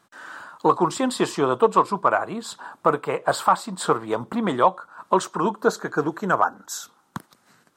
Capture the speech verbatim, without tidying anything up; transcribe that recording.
La conscienciació de tots els operaris perquè es facin servir en primer lloc els productes que caduquin abans.